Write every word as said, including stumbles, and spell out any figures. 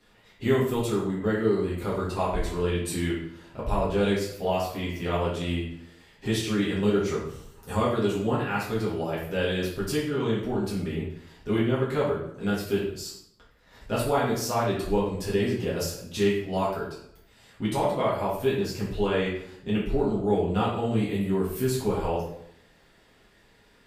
Here on Filter, we regularly cover topics related to apologetics, philosophy, theology, history, and literature. However, there's one aspect of life that is particularly important to me that we've never covered, and that's fitness. That's why I'm excited to welcome today's guest, Jake Lockhart. We talked about how fitness can play an important role not only in your physical health,